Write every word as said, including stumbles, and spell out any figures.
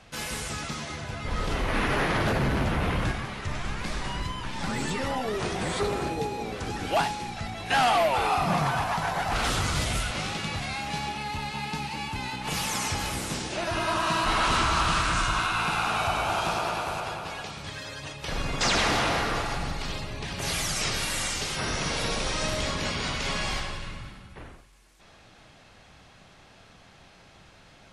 What? No!